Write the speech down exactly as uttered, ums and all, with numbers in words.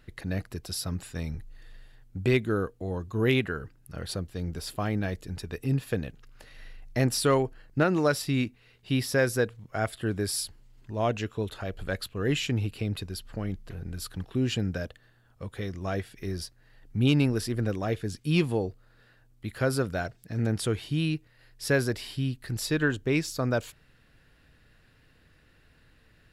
connected to something bigger or greater, or something this finite into the infinite. And so nonetheless, he he says that after this logical type of exploration, he came to this point and this conclusion that, okay, life is meaningless, even that life is evil because of that. And then so he says that he considers, based on that